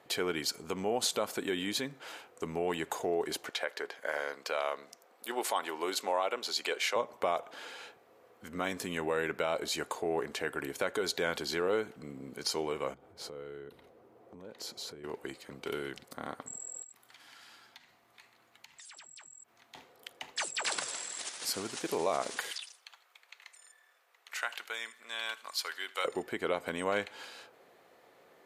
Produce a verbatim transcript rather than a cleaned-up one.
utilities. The more stuff that you're using, the more your core is protected. And um, you will find you'll lose more items as you get shot, but the main thing you're worried about is your core integrity. If that goes down to zero, it's all over. So let's see what we can do. Um, so with a bit of luck, tractor beam, nah, not so good, but we'll pick it up anyway.